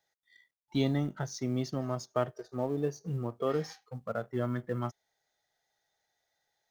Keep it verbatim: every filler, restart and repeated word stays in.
Tienen asimismo más partes móviles y motores comparativamente más